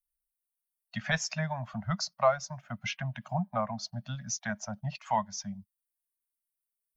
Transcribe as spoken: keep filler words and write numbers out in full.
Die Festlegung von Höchstpreisen für bestimmte Grundnahrungsmittel ist derzeit nicht vorgesehen.